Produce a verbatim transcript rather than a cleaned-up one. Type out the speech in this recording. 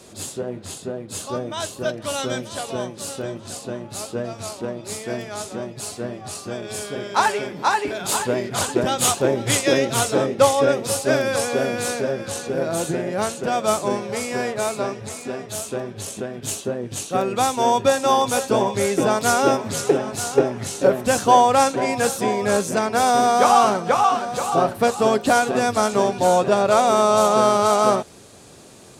Sing, sing, sing, sing, sing, sing, sing, sing, sing, sing, sing, sing, sing, sing, sing. Ali, Ali, sing, sing, sing, sing, sing, sing, sing, sing, sing. أنت و أمی ای علم. قلبمو به نام تو میزنم. افتخارم این سینه زنم. وقف تو کرده منو مادرم.